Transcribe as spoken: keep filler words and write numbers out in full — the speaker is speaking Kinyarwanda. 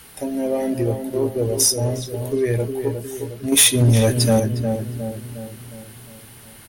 mufata nk'abandi bakobwa basanzwe kubera ko mwishimira cyane